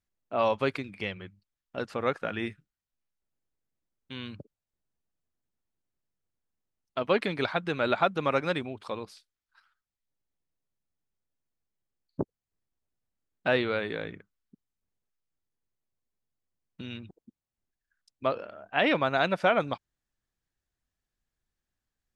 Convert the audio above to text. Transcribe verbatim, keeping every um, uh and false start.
اه فايكنج جامد. اتفرجت عليه. امم. فايكنج لحد ما لحد ما راجنر يموت خلاص. ايوه ايوه ايوه. امم. ما... ايوه، ما انا انا فعلا